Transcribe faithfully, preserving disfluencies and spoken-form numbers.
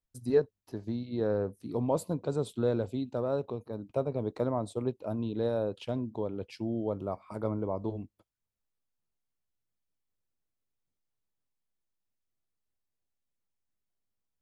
ديت في في هم اصلا كذا سلاله في. انت بقى كان كان بتاع ده كان بيتكلم عن سلاله اني اللي هي تشانج ولا تشو ولا حاجه من اللي بعدهم.